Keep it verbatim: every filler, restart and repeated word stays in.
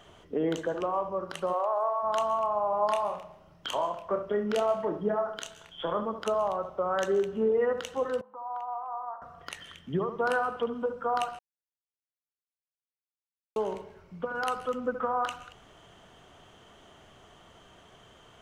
एकला वरदान कटैया भैया शर्म का तारे जे प्रकार यो दया तुंद का दया तुंद का